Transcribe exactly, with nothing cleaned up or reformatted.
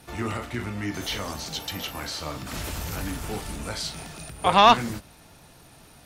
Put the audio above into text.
You have given me the chance to teach my son an important lesson. Uh-huh.